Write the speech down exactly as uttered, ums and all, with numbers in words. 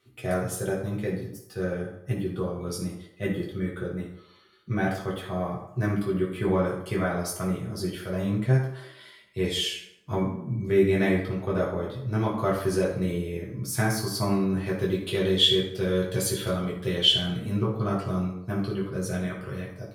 Kell szeretnénk együtt együtt dolgozni, együttműködni. Mert hogyha nem tudjuk jól kiválasztani az ügyfeleinket, és a végén eljutunk oda, hogy nem akar fizetni, százhuszonhetedik kérését teszi fel, ami teljesen indokolatlan, nem tudjuk lezárni a projektet.